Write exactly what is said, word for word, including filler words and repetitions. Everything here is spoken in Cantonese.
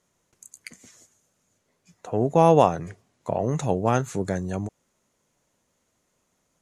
土瓜灣港島灣附近有無